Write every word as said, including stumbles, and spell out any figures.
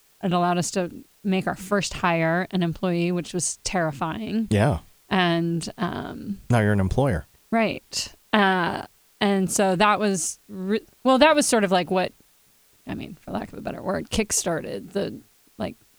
it allowed us to make our first hire, an employee, which was terrifying. Yeah. And um, now you're an employer. Right. Uh, and so that was, re- well, that was sort of like what, I mean, for lack of a better word, kickstarted the like